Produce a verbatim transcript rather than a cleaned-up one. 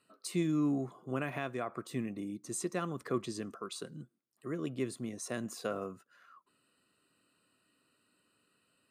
to when I have the opportunity to sit down with coaches in person. It really gives me a sense of